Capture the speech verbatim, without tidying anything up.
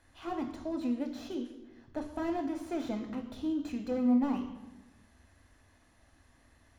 Haven't told you the chief, the final decision I came to during the night.